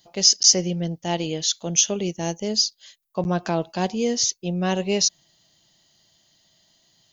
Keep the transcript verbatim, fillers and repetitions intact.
roques sedimentàries consolidades com a calcàries i margues.